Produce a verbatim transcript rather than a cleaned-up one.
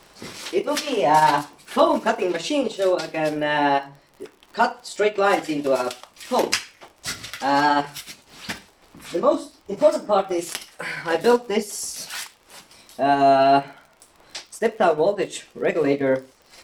It will be a foam cutting machine, so I can uh, cut straight lines into a foam. Uh, the most important part is I built this uh, step-down voltage regulator